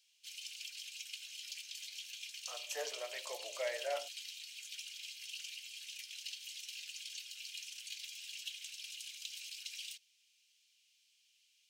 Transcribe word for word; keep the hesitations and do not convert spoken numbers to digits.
Antzezlaneko bukaera,